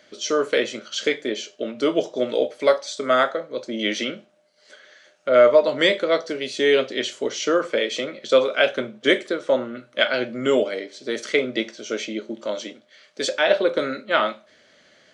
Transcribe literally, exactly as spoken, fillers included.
Dat surfacing geschikt is om dubbelgekronde oppervlaktes te maken, wat we hier zien. Uh, wat nog meer karakteriserend is voor surfacing, is dat het eigenlijk een dikte van ja, eigenlijk nul heeft. Het heeft geen dikte zoals je hier goed kan zien. Het is eigenlijk een, ja,